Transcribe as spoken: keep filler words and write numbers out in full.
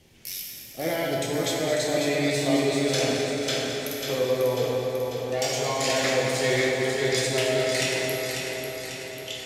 I have the torque specs on these, so I'm just gonna put a little ratchet on there and see if it's nice.